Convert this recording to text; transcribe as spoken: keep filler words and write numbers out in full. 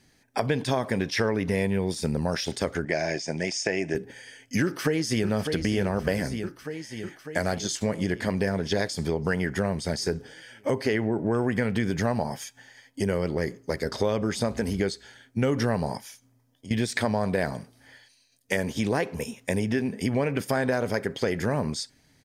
I've been talking to Charlie Daniels and the Marshall Tucker guys, and they say that you're crazy you're enough crazy, to be in our crazy, band. You're crazy, you're crazy, and I just want you to come down to Jacksonville, bring your drums. I said, okay, where, where are we going to do the drum off? You know, at like, like a club or something? He goes, no drum off. You just come on down. And he liked me, and he didn't, he wanted to find out if I could play drums.